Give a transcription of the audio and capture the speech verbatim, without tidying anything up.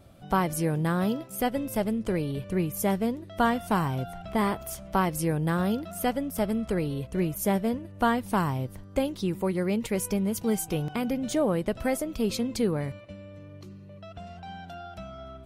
five zero nine, seven seven three, three seven five five. That's five zero nine, seven seven three, three seven five five. Thank you for your interest in this listing and enjoy the presentation tour.